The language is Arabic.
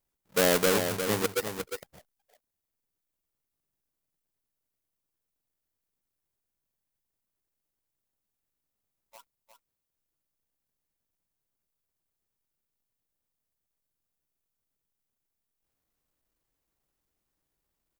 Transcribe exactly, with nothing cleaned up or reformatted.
ده ده